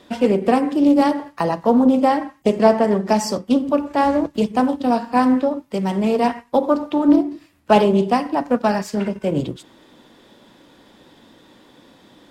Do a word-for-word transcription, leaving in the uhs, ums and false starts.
de tranquilidad a la comunidad. Se trata de un caso importado y estamos trabajando de manera oportuna para evitar la propagación de este virus.